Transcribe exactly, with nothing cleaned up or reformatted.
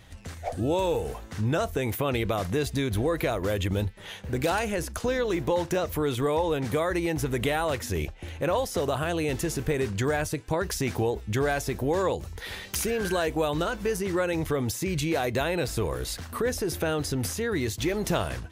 Whoa, nothing funny about this dude's workout regimen. The guy has clearly bulked up for his role in Guardians of the Galaxy, and also the highly anticipated Jurassic Park sequel, Jurassic World. Seems like while not busy running from C G I dinosaurs, Chris has found some serious gym time.